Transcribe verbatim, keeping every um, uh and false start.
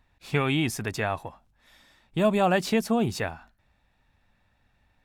有意思的家伙，要不要来切磋一下？